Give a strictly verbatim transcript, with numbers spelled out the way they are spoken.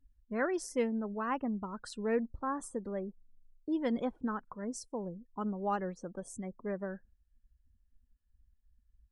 Very soon the wagon box rode placidly, even if not gracefully, on the waters of the Snake River.